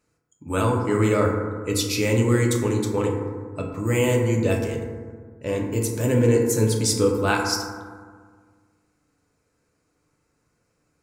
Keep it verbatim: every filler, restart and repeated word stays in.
Well, here we are. It's January twenty twenty, a brand new decade, and it's been a minute since we spoke last.